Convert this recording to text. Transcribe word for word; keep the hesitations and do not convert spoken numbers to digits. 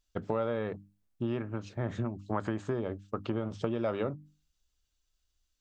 Se puede ir, como se dice aquí donde estoy el avión,